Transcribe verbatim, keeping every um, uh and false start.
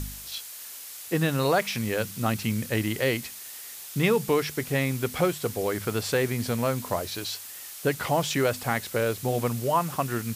In an election year, nineteen eighty-eight, Neil Bush became the poster boy for the savings and loan crisis that cost U S taxpayers more than one hundred